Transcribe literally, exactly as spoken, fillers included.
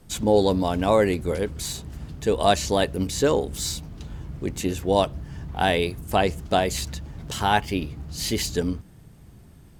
smaller minority groups to isolate themselves, which is what a faith-based party system